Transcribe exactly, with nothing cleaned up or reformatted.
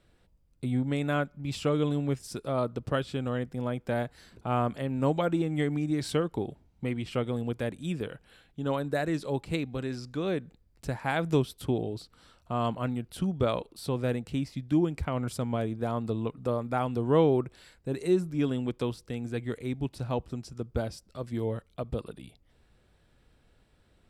You may not be struggling with uh, depression or anything like that. Um, and nobody in your immediate circle may be struggling with that either. You know, and that is okay. But it's good to have those tools um, on your tool belt so that in case you do encounter somebody down the, the down the road that is dealing with those things, that you're able to help them to the best of your ability.